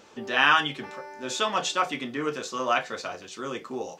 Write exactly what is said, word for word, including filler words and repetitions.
Down, you can, there's so much stuff you can do with this little exercise. It's really cool.